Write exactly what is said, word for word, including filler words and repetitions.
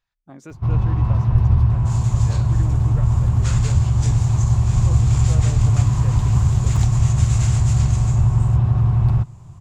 Nice, that's, that's really fascinating. And yeah. I really want to congratulate you on what is also the survey of the landscape.